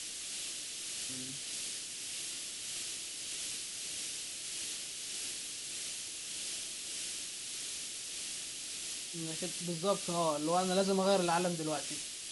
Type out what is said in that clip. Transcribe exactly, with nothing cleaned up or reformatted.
مم. إنك إنت- بالظبط، اه اللي هو انا لازم اغير العالم دلوقتي.